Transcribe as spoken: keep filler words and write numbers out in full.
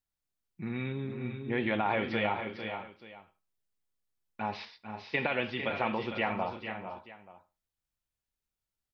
嗯，因为原来还有这样，那那现代人基本上都是这样的哦。